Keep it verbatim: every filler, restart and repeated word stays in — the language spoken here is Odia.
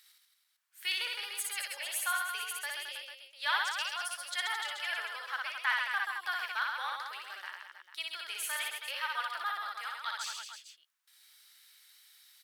ଫିଲିପିନ୍ସରେ ଉଣେଇଶହ ତେସ୍ତରୀରେ ୟଜ୍ ଏକ ସୂଚନାଯୋଗ୍ୟ ରୋଗ ଭାବେ ତାଲିକାଭୁକ୍ତ ହେବା ବନ୍ଦ ହୋଇଗଲା, କିନ୍ତୁ ଦେଶରେ ଏହା ବର୍ତ୍ତମାନ ମଧ୍ୟ ଅଛି।